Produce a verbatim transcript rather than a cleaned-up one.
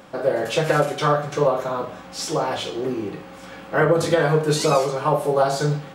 there. Check out guitar control dot com slash lead. All right, once again, I hope this uh, was a helpful lesson.